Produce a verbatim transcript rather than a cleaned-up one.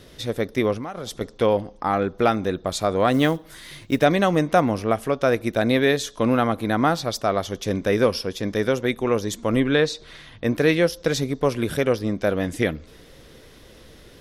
efectivos más respecto al plan del pasado año y también aumentamos la flota de quitanieves con una máquina más hasta las ochenta y dos, ochenta y dos vehículos disponibles, entre ellos tres equipos ligeros de intervención.